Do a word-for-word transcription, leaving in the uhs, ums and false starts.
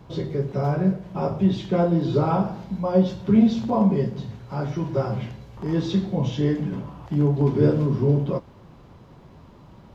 secretária a fiscalizar, mas principalmente ajudar esse conselho e o governo junto a